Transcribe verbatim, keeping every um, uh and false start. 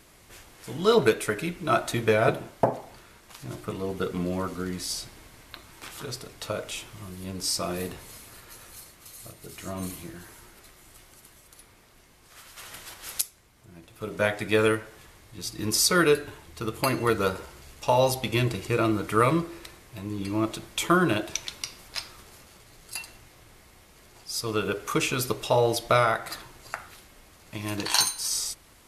It's a little bit tricky, not too bad. I'm going to put a little bit more grease, just a touch on the inside of the drum here. Right, to put it back together, just insert it to the point where the pawls begin to hit on the drum, and you want to turn it so that it pushes the pawls back, and it should